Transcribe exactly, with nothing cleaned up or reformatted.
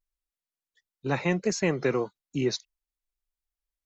La gente se enteró y